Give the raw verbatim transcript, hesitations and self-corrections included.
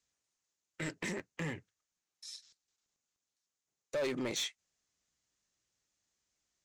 طيب ماشي.